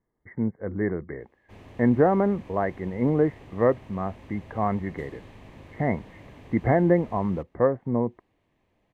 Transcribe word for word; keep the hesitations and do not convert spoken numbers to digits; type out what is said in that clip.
a little bit. In German, like in English, verbs must be conjugated, changed, depending on the personal